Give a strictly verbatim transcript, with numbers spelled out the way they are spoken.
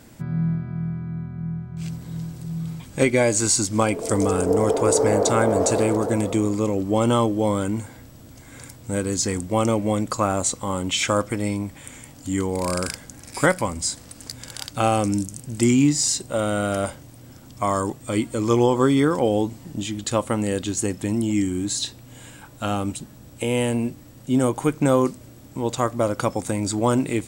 Hey guys, this is Mike from uh, Northwest Mannheim, and today we're going to do a little one oh one. That is a one oh one class on sharpening your crampons. Um, these uh, are a, a little over a year old. As you can tell from the edges, they've been used. Um, and you know, a quick note, we'll talk about a couple things. One, if